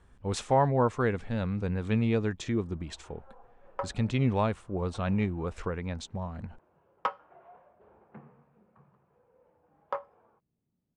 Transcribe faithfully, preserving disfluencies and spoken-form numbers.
I was far more afraid of him than of any other two of the beast folk. His continued life was, I knew, a threat against mine.